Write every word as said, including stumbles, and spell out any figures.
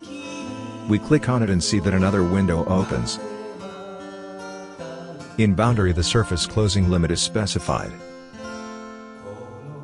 We click on it and see that another window opens. In boundary, the surface closing limit is specified.